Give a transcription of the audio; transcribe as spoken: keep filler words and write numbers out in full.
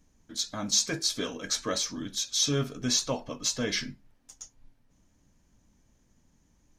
and Stittsville express routes serve this stop at the station.